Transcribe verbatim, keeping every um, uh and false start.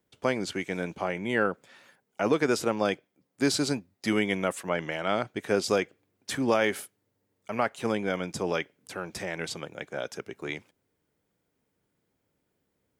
playing this weekend in Pioneer, I look at this and I'm like, this isn't doing enough for my mana because like two life, I'm not killing them until like turn ten or something like that typically.